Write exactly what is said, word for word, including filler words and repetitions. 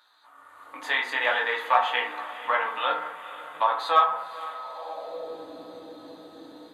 Until you see the L E Ds flashing red and blue, like so.